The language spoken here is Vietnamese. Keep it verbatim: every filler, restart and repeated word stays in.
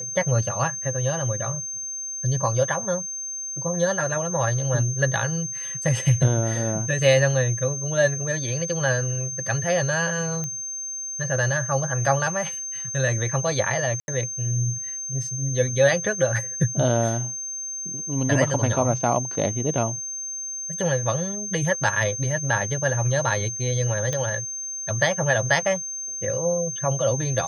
Chắc mười chỗ á, theo tôi nhớ là mười chỗ. Hình như còn chỗ trống nữa, tôi cũng không nhớ, lâu lâu lắm rồi, nhưng mà lên trển xe xe, Ờ, xe xe xong rồi cũng, cũng lên cũng biểu diễn. Nói chung là tôi cảm thấy là nó nó sao ta, nó không có thành công lắm ấy. Nên là việc không có giải là cái việc ừ, dự, dự đoán trước được. ờ, Cảm nhưng mà thấy tôi không còn thành công là nhỏ. sao, ông kể chi tiết không? Nói chung là vẫn đi hết bài, đi hết bài chứ không phải là không nhớ bài vậy kia, nhưng mà nói chung là động tác không ra động tác ấy, kiểu không có đủ biên độ